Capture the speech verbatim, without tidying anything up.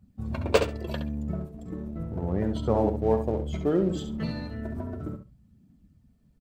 We'll install the four Phillips screws.